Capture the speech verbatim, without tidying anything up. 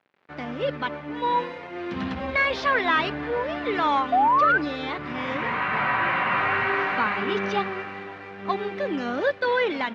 Tể Bạch Môn, nay sao lại cúi lòn cho nhẹ thế? Phải chăng ông cứ ngỡ tôi là